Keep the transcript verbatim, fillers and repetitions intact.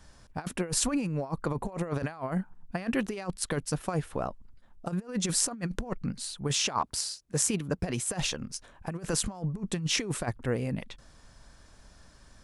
After a swinging walk of a quarter of an hour, I entered the outskirts of Fifewell, a village of some importance, with shops, the seat of the petty sessions, and with a small boot and shoe factory in it.